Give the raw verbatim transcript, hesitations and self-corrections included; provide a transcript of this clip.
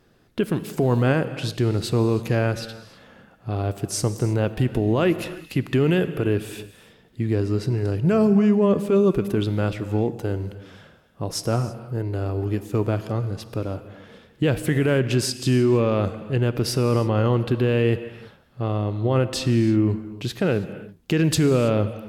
Different format, just doing a solo cast. Uh, if it's something that people like, keep doing it. But if you guys listen and you're like, no, we want Philip, if there's a mass revolt, then I'll stop and uh, we'll get Phil back on this. But uh, yeah, I figured I'd just do uh, an episode on my own today. Um, wanted to just kind of get into a